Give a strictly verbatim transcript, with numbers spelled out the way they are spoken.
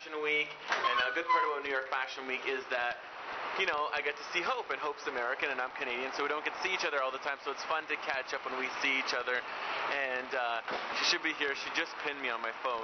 Fashion Week, and a good part about New York Fashion Week is that, you know, I get to see Hope, and Hope's American and I'm Canadian, so we don't get to see each other all the time, so it's fun to catch up when we see each other, and uh, she should be here. She just pinned me on my phone.